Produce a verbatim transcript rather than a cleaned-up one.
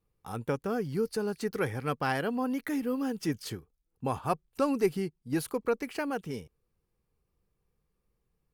अन्ततः यो चलचित्र हेर्न पाएर म निकै रोमाञ्चित छु! म हप्तौँदेखि यसको प्रतिक्षामा थिएँ।